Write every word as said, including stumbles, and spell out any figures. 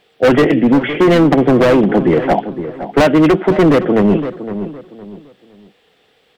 어제 미국 씨엔엔 방송과의 인터뷰에서 블라디미르 푸틴 대통령이